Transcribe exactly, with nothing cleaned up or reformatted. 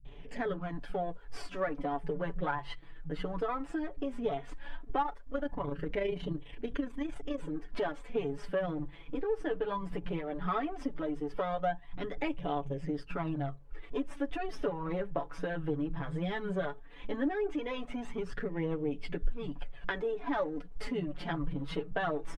Teller went for straight after Whiplash. The short answer is yes, but with a qualification, because this isn't just his film. It also belongs to Kieran Hines, who plays his father, and Eckhart as his trainer. It's the true story of boxer Vinny Pazienza. In the nineteen eighties, his career reached a peak, and he held two championship belts.